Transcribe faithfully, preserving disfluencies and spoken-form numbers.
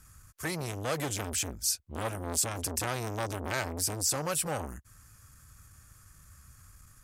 premium luggage options, water and soft Italian leather bags, and so much more.